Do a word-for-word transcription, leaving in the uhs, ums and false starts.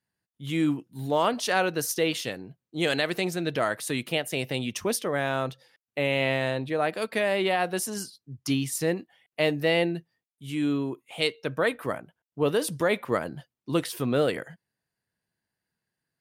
You launch out of the station, you know, and everything's in the dark, so you can't see anything. You twist around, and you're like, okay, yeah, this is decent. And then you hit the brake run. Well, this brake run looks familiar.